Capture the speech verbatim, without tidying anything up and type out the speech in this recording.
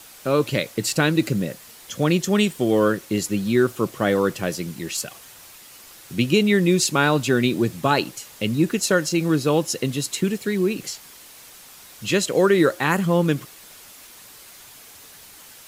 Okay, it's time to commit. twenty twenty-four is the year for prioritizing yourself. Begin your new smile journey with Byte, and you could start seeing results in just two to three weeks. Just order your at-home and